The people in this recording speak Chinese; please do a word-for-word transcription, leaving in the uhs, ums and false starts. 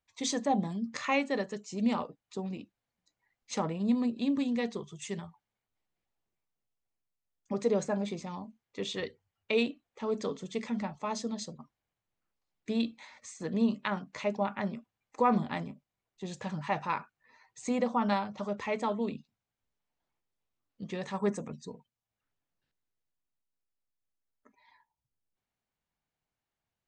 就是在门开着的这几秒钟里，小林应不应不应该走出去呢？我这里有三个选项哦，就是 A， 他会走出去看看发生了什么；B， 死命按开关按钮、关门按钮，就是他很害怕；C 的话呢，他会拍照录影。你觉得他会怎么做？